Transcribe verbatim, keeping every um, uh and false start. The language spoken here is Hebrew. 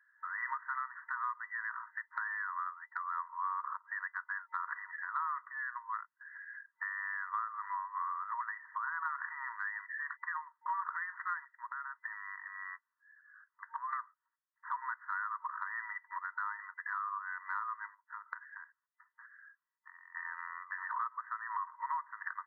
האמא שלה נפטרה בגיל יחסית צעיר, ואז היא כזה עברה חצי לגדל את האחים שלה, כאילו, ואז הם עברו לישראל האחים, והמשיך, כאילו, כל החיים שלה היא מתמודדת עם כל צומת שהיה לה בחיים, היא התמודדה עם אתגר מעל הממוצע קשה. במיוחד בשנים האחרונות שנכנסה